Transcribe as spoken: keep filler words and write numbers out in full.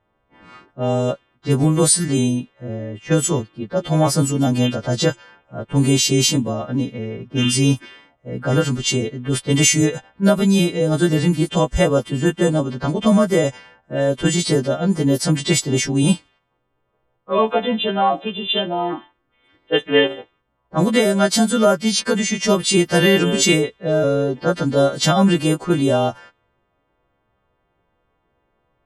어 대본로스리 최초기 다 통화선 중앙에다 다자 통계 시신바 아니 겐지 갈라좀 붙이 도스텐데슈 나바니 어저들이 토페바 투즈테나부터 당고 토마데 토지체다 안데네 참지체시들이 슈기 어 같은체나 투지체나 됐네 당고대 나 찬줄라 디시카도 슈초업치 다레르 붙이 다탄다 장암르게 쿨리아